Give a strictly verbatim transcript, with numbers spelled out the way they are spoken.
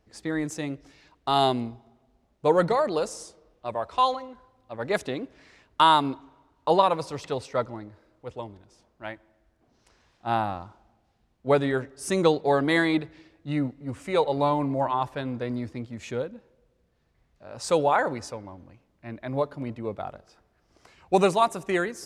experiencing. Um, but regardless of our calling, of our gifting, um, a lot of us are still struggling with loneliness, right? Uh, whether you're single or married, you, you feel alone more often than you think you should. Uh, so why are we so lonely? And, and what can we do about it? Well, there's lots of theories